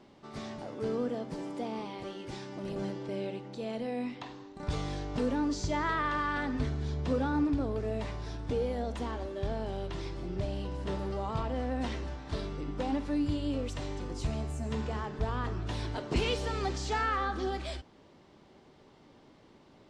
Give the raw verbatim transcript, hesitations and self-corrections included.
I rode up with Daddy when he went there to get her. Put on the shine, put on the motor, built out of love and made for the water. We ran it for years till the transom got rotten, a piece of my childhood.